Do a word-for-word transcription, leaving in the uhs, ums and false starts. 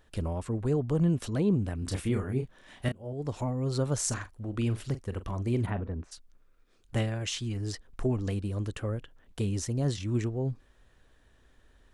can offer will but inflame them to fury, and all the horrors of a sack will be inflicted upon the inhabitants. There she is, poor lady on the turret, gazing as usual.